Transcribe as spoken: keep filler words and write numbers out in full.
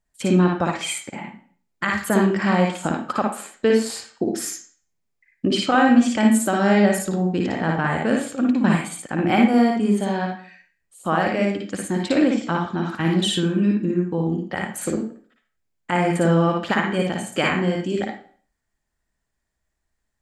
Thema Bodyscan. Achtsamkeit von Kopf bis Fuß. Und ich freue mich ganz doll, dass du wieder dabei bist. Und du weißt, am Ende dieser Folge gibt es natürlich auch noch eine schöne Übung dazu. Also plan dir das gerne direkt.